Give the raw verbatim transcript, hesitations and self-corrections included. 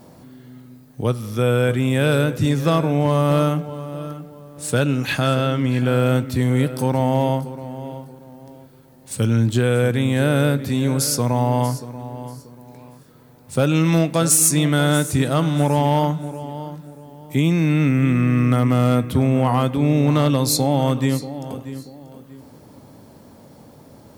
والذاريات ذروا فالحاملات وقرا فالجاريات يسرا فالمقسمات أمرا إنما توعدون لصادق